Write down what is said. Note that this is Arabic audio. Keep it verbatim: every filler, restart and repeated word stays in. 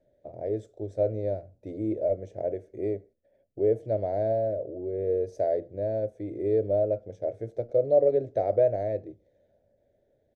عايزكوا ثانية دقيقة مش عارف ايه. وقفنا معاه وساعدناه في ايه، مالك مش عارف ايه، افتكرنا الراجل تعبان عادي.